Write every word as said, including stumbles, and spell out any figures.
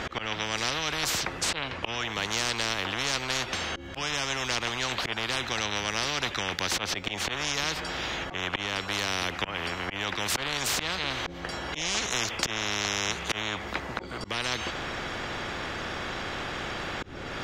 con los gobernadores. Sí. Hoy, mañana, el viernes. Puede haber una reunión general con los gobernadores, como pasó hace quince días, eh, vía, vía eh, videoconferencia. Sí. Y este, eh, van a